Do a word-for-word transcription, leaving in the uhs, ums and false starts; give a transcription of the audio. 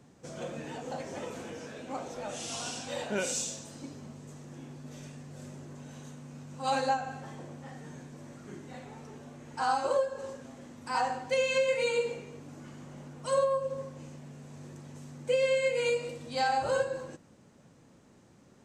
Hold up. Out. Atiri. Ooh. Tiri. Yeah.